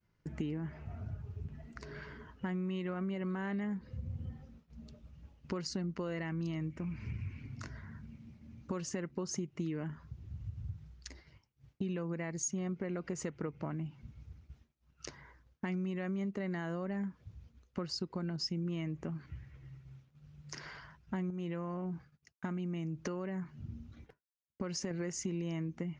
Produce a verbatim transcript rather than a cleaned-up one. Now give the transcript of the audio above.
Activa. Admiro a mi hermana por su empoderamiento, por ser positiva y lograr siempre lo que se propone. Admiro a mi entrenadora por su conocimiento. Admiro a mi mentora por ser resiliente